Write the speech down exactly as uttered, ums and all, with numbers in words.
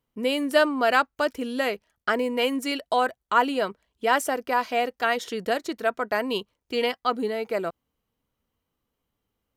नेंजम मराप्पथिल्लय आनी नेंजिल ऑर आलयम ह्या सारक्या हेर कांय श्रीधर चित्रपटांनी तिणें अभिनय केलो.